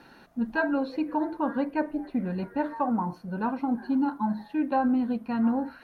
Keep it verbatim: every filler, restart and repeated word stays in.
Le tableau ci-contre récapitule les performances de l'Argentine en Sudamericano